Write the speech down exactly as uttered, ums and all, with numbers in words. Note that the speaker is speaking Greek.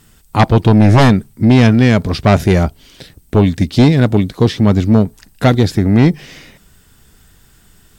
από το μηδέν μία νέα προσπάθεια πολιτική, ένα πολιτικό σχηματισμό κάποια στιγμή,